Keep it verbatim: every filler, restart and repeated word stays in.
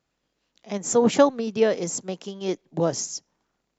and social media is making it worse